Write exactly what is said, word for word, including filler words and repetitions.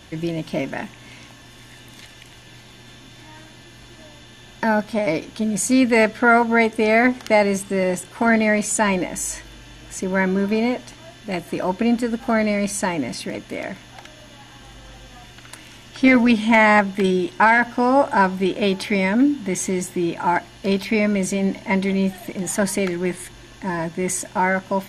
Rubina Cava. Okay, can you see the probe right there? That is the coronary sinus. See where I'm moving it? That's the opening to the coronary sinus right there. Here we have the auricle of the atrium. This is the atrium is in underneath, associated with uh, this auricle